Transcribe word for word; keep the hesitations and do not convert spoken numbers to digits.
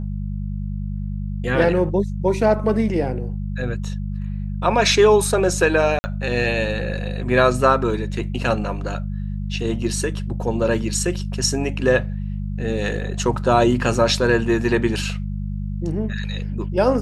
Yani Yani o boş boşa atma değil yani o. evet. Ama şey olsa mesela eee, biraz daha böyle teknik anlamda şeye girsek, bu konulara girsek kesinlikle eee, çok daha iyi kazançlar elde edilebilir. Hı hı. Yani bu Yalnız